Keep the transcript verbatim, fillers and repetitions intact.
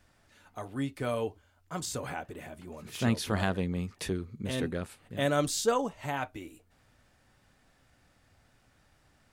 Uh, Rico, I'm so happy to have you on the show. Thanks for tonight. having me, too, Mister And, Guff. Yeah. And I'm so happy